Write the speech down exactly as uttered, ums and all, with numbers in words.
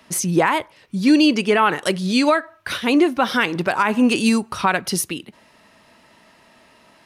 yet, you need to get on it. Like, you are kind of behind, but I can get you caught up to speed.